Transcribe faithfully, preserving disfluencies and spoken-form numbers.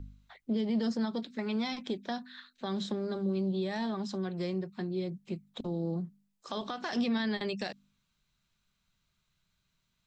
Jadi dosen aku tuh pengennya kita langsung nemuin dia, langsung ngerjain depan dia gitu. Kalau kakak gimana nih kak?